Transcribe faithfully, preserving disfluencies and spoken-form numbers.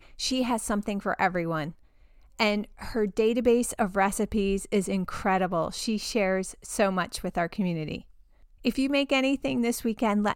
She has something for everyone. And her database of recipes is incredible. She shares so much with our community. If you make anything this weekend, let